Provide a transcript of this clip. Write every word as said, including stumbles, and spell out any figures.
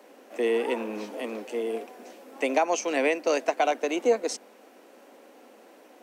este, en, en que tengamos un evento de estas características que